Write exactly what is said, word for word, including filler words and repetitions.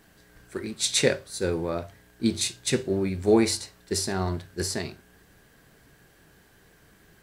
for each chip, so uh, each chip will be voiced to sound the same.